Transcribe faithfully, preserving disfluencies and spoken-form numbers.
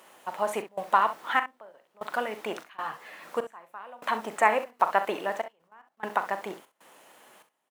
พอสิบโมงปั๊บห้างเปิดรถก็เลยติดค่ะคุณสายฟ้าลองทำจิตใจให้เป็นปกติแล้วจะเห็นว่ามันปกติ